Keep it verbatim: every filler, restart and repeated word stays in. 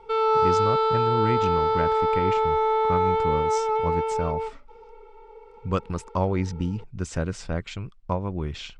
It is not an original gratification coming to us of itself, but must always be the satisfaction of a wish.